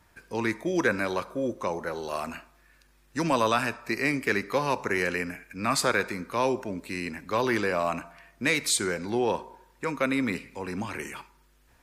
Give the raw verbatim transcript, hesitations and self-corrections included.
oli kuudennella kuukaudellaan, Jumala lähetti enkeli Gabrielin Nasaretin kaupunkiin Galileaan neitsyen luo, jonka nimi oli Maria.